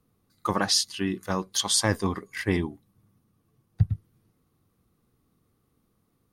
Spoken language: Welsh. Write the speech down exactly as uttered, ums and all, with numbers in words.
gofrestru fel troseddwr rhyw.